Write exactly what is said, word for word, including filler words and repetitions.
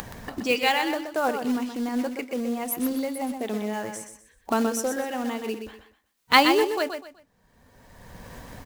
Llegar al doctor imaginando que tenías miles de enfermedades, cuando solo era una gripa. Ahí no fue